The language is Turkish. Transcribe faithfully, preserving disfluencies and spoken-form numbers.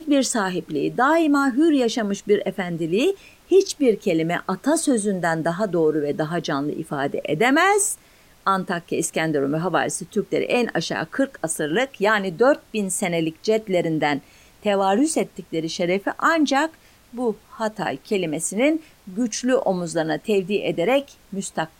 bir sahipliği, daima hür yaşamış bir efendiliği hiçbir kelime atasözünden daha doğru ve daha canlı ifade edemez. Antakya, İskenderun ve havalisi Türkleri en aşağı kırk asırlık yani dört bin senelik ceddlerinden tevarüs ettikleri şerefi ancak bu Hatay kelimesinin güçlü omuzlarına tevdi ederek müstakbel